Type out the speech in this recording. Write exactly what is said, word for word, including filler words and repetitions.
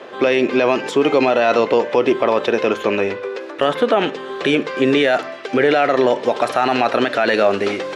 Playing eleven Suryakumar యాదవ్తో పోటీ పడవచ్చని తెలుస్తుంది. ప్రస్తుతం టీం ఇండియా మిడిల్ ఆర్డర్లో ఒక్క స్థానం మాత్రమే ఖాళీగా ఉంది.